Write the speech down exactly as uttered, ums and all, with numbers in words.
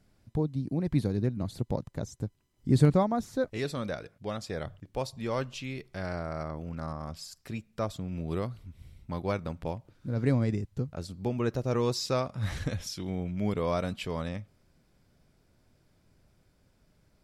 di un episodio del nostro podcast. Io sono Thomas e io sono Dede. Buonasera. Il post di oggi è una scritta su un muro, ma guarda un po', non l'avremmo mai detto, la sbombolettata rossa su un muro arancione.